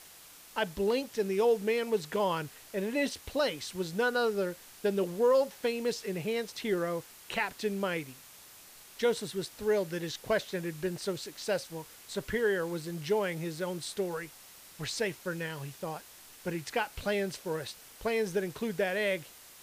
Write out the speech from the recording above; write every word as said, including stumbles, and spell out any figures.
I blinked and the old man was gone, and in his place was none other than the world-famous enhanced hero, Captain Mighty. Joseph was thrilled that his question had been so successful. Superior was enjoying his own story. We're safe for now, he thought, but he's got plans for us, plans that include that egg.